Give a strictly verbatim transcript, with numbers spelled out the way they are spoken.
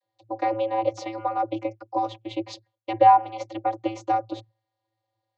kogemine, et see jumalabi käiku koos püsiks ja peaministripartei staatus.